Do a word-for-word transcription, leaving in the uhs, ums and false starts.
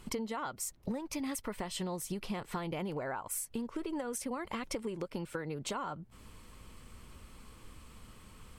LinkedIn Jobs. LinkedIn has professionals you can't find anywhere else, including those who aren't actively looking for a new job,